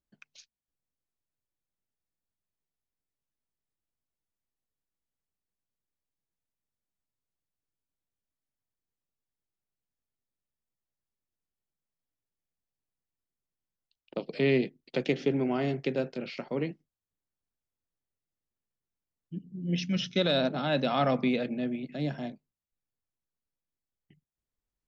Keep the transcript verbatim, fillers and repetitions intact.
طب ايه، فاكر فيلم معين كده ترشحه لي؟ مش مشكلة، عادي، عربي أجنبي أي حاجة.